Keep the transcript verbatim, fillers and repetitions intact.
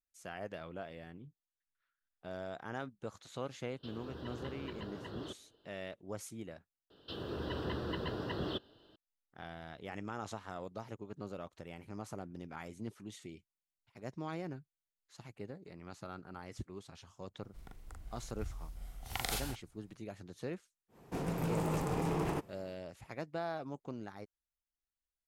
سعادة او لا يعني. آه، انا باختصار شايف من وجهة نظري ان الفلوس آه، وسيلة. آه، يعني بمعنى صح اوضح لك وجهة نظري اكتر. يعني احنا مثلا بنبقى عايزين الفلوس في ايه؟ حاجات معينة، صح كده؟ يعني مثلا انا عايز فلوس عشان خاطر اصرفها، صح كده؟ مش الفلوس بتيجي عشان تتصرف. جاهز. آه، في حاجات بقى ممكن